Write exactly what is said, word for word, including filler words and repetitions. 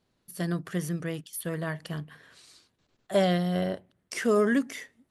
Sen o Prison Break'i söylerken. Eee, körlük